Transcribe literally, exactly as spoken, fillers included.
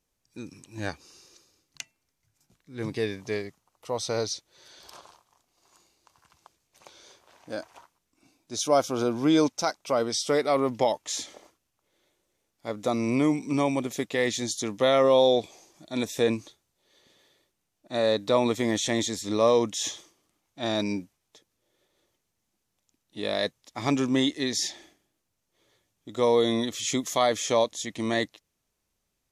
yeah, lubricated the crosshairs. Yeah, this rifle is a real tack driver straight out of the box. I've done no, no modifications to the barrel, anything. Uh, the only thing I changed is the loads, and yeah, at one hundred meters, you're going. If you shoot five shots, you can make